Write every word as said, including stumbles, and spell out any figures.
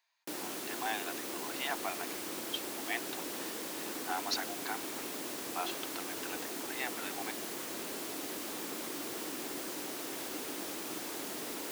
el tema de la tecnología para que en su momento nada más haga un cambio, un paso totalmente a la tecnología, pero de momento